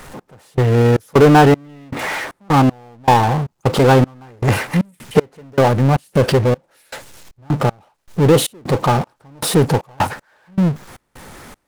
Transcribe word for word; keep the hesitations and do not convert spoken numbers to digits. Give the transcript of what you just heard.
私、それなりに、あの、まあ、かけがえのない経験ではありましたけど、なんか、嬉しいとか、楽しいとか、